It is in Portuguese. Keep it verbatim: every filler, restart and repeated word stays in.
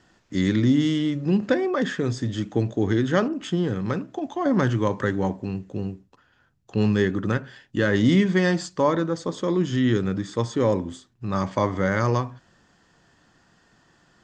ele não tem mais chance de concorrer, ele já não tinha, mas não concorre mais de igual para igual com, com, com o negro, né? E aí vem a história da sociologia, né, dos sociólogos na favela.